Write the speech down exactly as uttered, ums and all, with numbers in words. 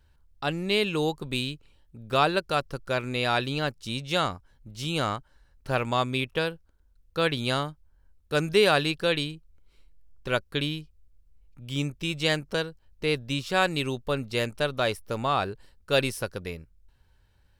अ'न्ने लोक बी गल्ल-कत्थ करने आह्‌लियां चीजां जि'यां थर्मामीटर, घड़ियां, कंधै आह्‌ली घड़ी, त्रक्कड़ी, गिनती-जैंतर ते दिशा-निरूपण जैंतर दा इस्तेमाल करी सकदे न।